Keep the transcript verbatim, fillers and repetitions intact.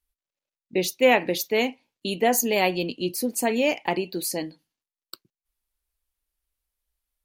Besteak beste, idazle haien itzultzaile aritu zen.